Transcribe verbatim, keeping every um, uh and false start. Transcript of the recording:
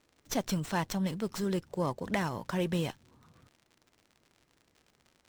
chặt trừng phạt trong lĩnh vực du lịch của quốc đảo Caribe ạ.